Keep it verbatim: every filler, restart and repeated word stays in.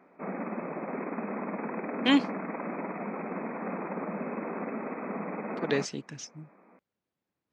Mm, pobrecitas.